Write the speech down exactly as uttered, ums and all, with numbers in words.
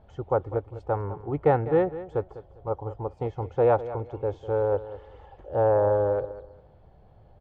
przykład w jakieś tam weekendy przed jakąś mocniejszą przejażdżką, czy też e, e,